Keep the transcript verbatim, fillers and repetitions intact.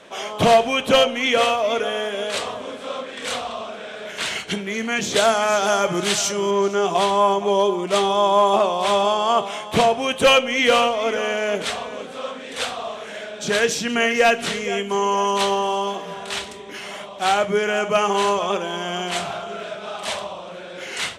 تابوتو میاره نیمه شب روشونه ها مولا تابوتو میاره چشم یتیما ابر بهاره